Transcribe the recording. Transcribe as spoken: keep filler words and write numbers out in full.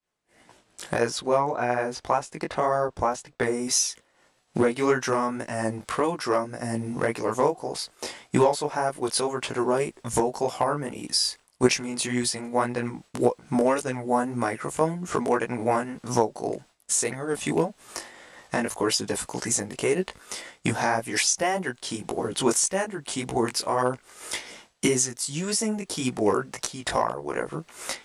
as well as plastic guitar, plastic bass, regular drum and pro drum, and regular vocals. You also have what's over to the right, vocal harmonies, which means you're using one than more than one microphone for more than one vocal singer, if you will. And of course the difficulties indicated. You have your standard keyboards. What standard keyboards are is it's using the keyboard, the keytar, whatever,